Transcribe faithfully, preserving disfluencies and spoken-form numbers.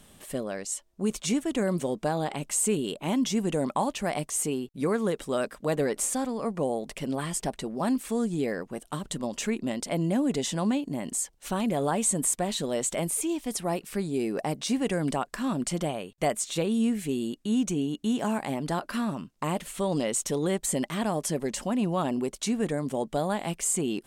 fillers. With Juvederm Volbella X C and Juvederm Ultra X C, your lip look, whether it's subtle or bold, can last up to one full year with optimal treatment and no additional maintenance. Find a licensed specialist and see if it's right for you at Juvederm dot com today. That's J U V E D E R M dot com. Add fullness to lips in adults over twenty-one with Juvederm Volbella X C